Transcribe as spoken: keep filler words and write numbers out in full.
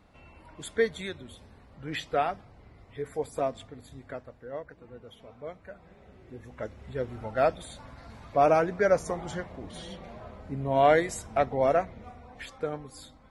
Os pedidos do Estado, reforçados pelo Sindicato Tapioca, através da sua banca de advogados, para a liberação dos recursos. E nós, agora, estamos